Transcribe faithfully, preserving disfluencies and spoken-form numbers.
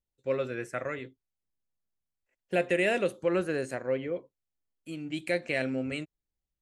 polos de desarrollo. La teoría de los polos de desarrollo indica que al momento